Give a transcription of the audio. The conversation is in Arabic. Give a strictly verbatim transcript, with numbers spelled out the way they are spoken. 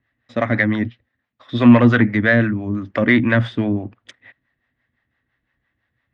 بصراحة جميل، خصوصًا مناظر الجبال والطريق نفسه.